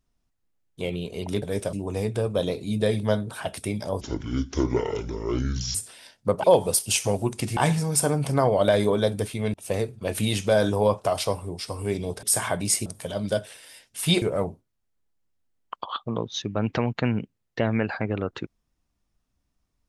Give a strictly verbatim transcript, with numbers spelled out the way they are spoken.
يعني اللي بداية الولادة بلاقيه دايما حاجتين أو ثلاثة. لا أنا عايز ببقى اه بس مش موجود كتير. عايز مثلا تنوع، لا يقول لك ده في من فاهم، مفيش بقى اللي هو بتاع شهر وشهرين وتمسح حديثي الكلام ده في أو. خلاص، يبقى انت ممكن تعمل حاجة لطيفة.